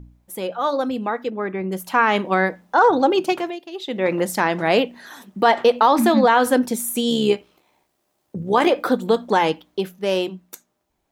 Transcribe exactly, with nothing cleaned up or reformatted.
say, oh, let me market more during this time, or, oh, let me take a vacation during this time, right? But it also mm-hmm. allows them to see what it could look like if they